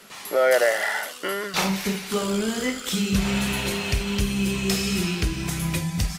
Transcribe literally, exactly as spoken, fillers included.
Look at that. Mm. Off the floor of the key.